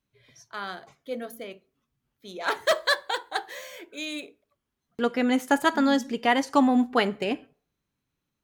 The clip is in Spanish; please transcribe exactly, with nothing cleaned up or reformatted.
ah, que no se fía. y Lo que me estás tratando de explicar es como un puente